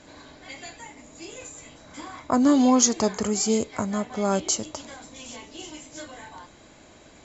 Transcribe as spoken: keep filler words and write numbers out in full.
она может от друзей она плачет